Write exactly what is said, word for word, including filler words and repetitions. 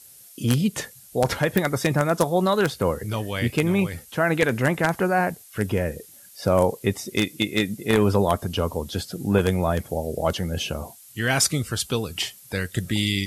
eat while typing at the same time, that's a whole nother story. No way. You kidding no me? Way. Trying to get a drink after that? Forget it. So it's it, it it was a lot to juggle, just living life while watching this show. You're asking for spillage. There could be